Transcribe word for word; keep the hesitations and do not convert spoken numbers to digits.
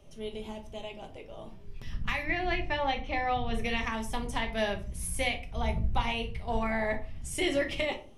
Really happy that I got the goal. I really felt like Carol was gonna have some type of sick like bike or scissor kick.